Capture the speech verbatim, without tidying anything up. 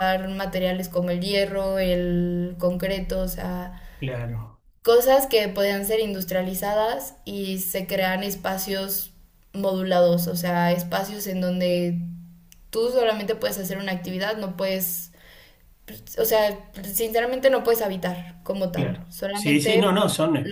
materiales como el hierro, el concreto, o sea, Claro. cosas que podían ser industrializadas y se crean espacios modulados, o sea, espacios en donde tú solamente puedes hacer una actividad, no puedes, o sea, sinceramente no puedes habitar como tal, Claro. Sí, sí, no, solamente no, son